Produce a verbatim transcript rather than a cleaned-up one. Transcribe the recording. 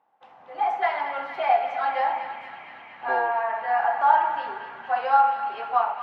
The next slide I'm going to share is on the, uh, the authority for your B T A form.